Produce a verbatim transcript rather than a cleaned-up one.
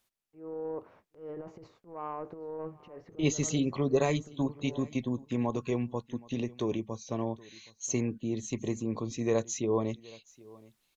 eh, l'asessuato, cioè secondo Sì, me sì, sì, vanno tutti includerai tutti, insieme. tutti, tutti, in modo che un po' tutti i lettori possano sentirsi presi in considerazione.